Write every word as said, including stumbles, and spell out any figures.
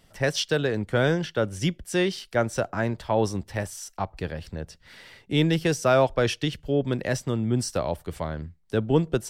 Teststelle in Köln statt siebzig ganze tausend Tests abgerechnet. Ähnliches sei auch bei Stichproben in Essen und Münster aufgefallen. Der Bund bezahlt